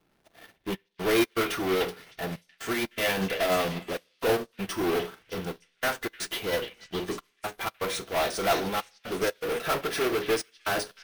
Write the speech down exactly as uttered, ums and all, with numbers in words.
the razor tool and freehand um, like golden tool in the crafter's kit with the craft power supply. So that will not have the regular temperature that this has.